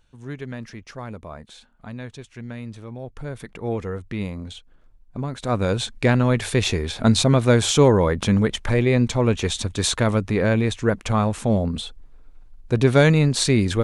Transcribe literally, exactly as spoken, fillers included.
rudimentary trilobites, I noticed remains of a more perfect order of beings, amongst others ganoid fishes and some of those sauroids in which paleontologists have discovered the earliest reptile forms. The Devonian seas were